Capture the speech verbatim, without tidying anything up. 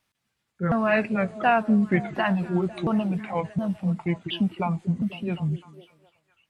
Wildlife Garden bietet eine Ruhezone mit Tausenden von britischen Pflanzen und Tieren.